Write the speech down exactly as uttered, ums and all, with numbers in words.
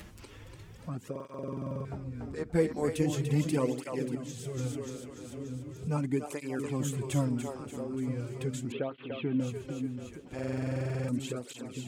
I thought uh, it paid more attention to detail. It was sort of not a good thing here close to the tournament. So we uh, took some shots we shouldn't have. Um, shots.